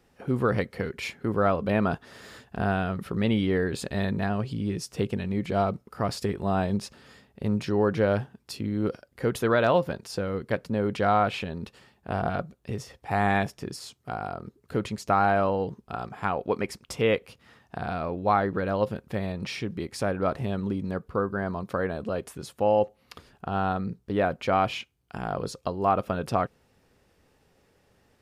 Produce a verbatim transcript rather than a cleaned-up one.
Hoover head coach, Hoover, Alabama, um, for many years. And now he is taking a new job across state lines in Georgia to coach the Red Elephants. So got to know Josh and uh, his past, his um, coaching style, um, how what makes him tick, uh, why Red Elephant fans should be excited about him leading their program on Friday Night Lights this fall. Um, but yeah, Josh uh, was a lot of fun to talk